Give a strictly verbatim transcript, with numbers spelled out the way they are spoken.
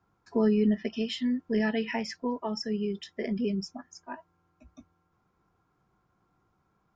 School unification, Leoti High School also used the Indians mascot.